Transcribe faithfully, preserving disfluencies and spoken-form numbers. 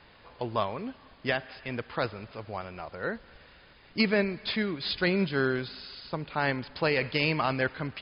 alone, yet in the presence of one another. Even two strangers sometimes play a game on their computer